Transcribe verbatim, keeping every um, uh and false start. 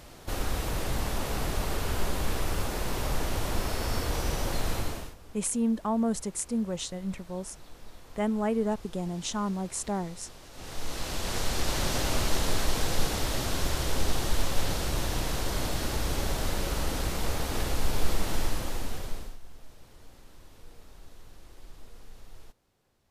They seemed almost extinguished at intervals, then lighted up again and shone like stars.